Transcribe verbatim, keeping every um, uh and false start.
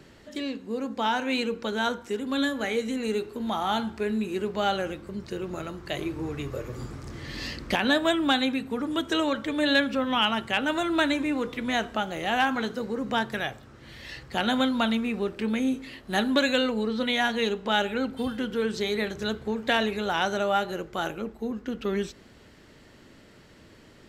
குரு பார்வை இருப்பதால் திருமண வயதில் இருக்கும் ஆண் பெண் இருபாலருக்கும் திருமணம் கைகூடி வரும். கணவன் மனைவி குடும்பத்தில் ஒற்றுமை இல்லைன்னு சொன்னோம். ஆனால் கணவன் மனைவி ஒற்றுமையாக இருப்பாங்க. ஏழாம் இடத்தை குரு பார்க்குறார். கணவன் மனைவி ஒற்றுமை, நண்பர்கள் உறுதுணையாக இருப்பார்கள், கூட்டு தொழில் செய்கிற இடத்துல கூட்டாளிகள் ஆதரவாக இருப்பார்கள், கூட்டு தொழில்